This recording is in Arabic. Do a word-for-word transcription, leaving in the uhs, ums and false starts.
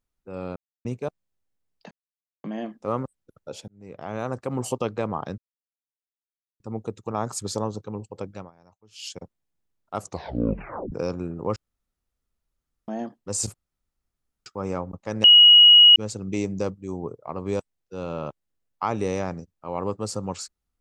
ميكا. تمام. تمام. عشان يعني انا اكمل خطى الجامعه، انت انت ممكن تكون عكس، بس انا عاوز اكمل خطى الجامعه، يعني اخش افتح الورشه، تمام. بس في شويه او مكان يعني مثلا بي ام دبليو، عربيات آه، عاليه يعني، او عربيات مثلا مرسيدس